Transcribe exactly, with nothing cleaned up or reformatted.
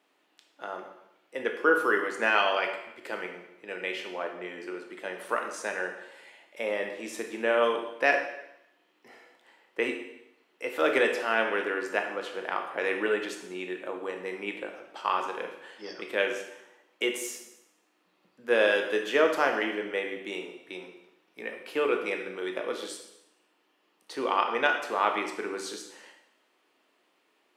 Um, and the periphery was now like becoming, you know, nationwide news. It was becoming front and center. And he said, you know, that they, it felt like at a time where there was that much of an outcry, they really just needed a win. They needed a positive. Yeah. Because it's the the jail time or even maybe being being you know killed at the end of the movie. That was just too. I mean, not too obvious, but it was just